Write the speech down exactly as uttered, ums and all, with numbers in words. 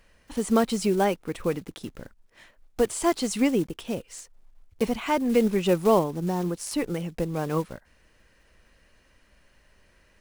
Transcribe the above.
"As much as you like," retorted the keeper. "But such is really the case. If it hadn't been for Gevrol, the man would certainly have been run over."